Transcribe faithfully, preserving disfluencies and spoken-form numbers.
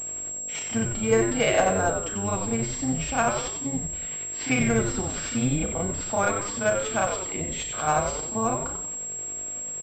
studierte er Naturwissenschaften, Philosophie und Volkswirtschaft in Straßburg